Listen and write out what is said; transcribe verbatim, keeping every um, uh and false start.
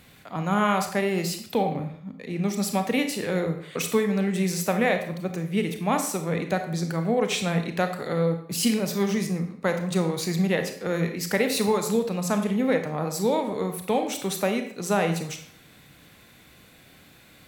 она скорее симптомы. И нужно смотреть, что именно людей заставляет вот в это верить массово и так безоговорочно, и так сильно свою жизнь по этому делу соизмерять. И, скорее всего, зло-то на самом деле не в этом, а зло в том, что стоит за этим.